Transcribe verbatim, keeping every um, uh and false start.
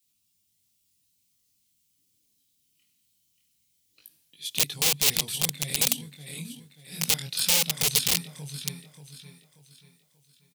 Dus dit hoop je over stuk één. En waar het gaat over de